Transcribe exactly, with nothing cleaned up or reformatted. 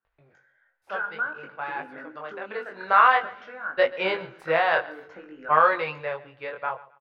something in class or something like that, but it's not the in-depth learning that we get about